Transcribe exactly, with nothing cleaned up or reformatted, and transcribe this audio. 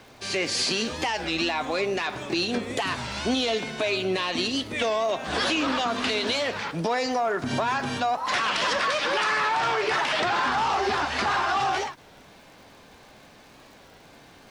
Necesita ni la buena pinta, ni el peinadito, sino tener buen olfato. ¡La olla! ¡La olla! ¡La olla!